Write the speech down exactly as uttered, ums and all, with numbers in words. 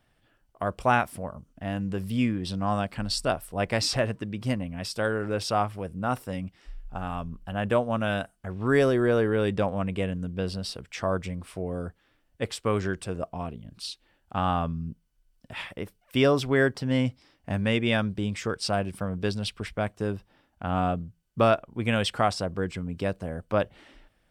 our platform and the views and all that kind of stuff. Like I said at the beginning, I started this off with nothing. Um, and I don't want to, I really, really, really don't want to get in the business of charging for exposure to the audience. Um, it feels weird to me, and maybe I'm being short-sighted from a business perspective, uh, but we can always cross that bridge when we get there. But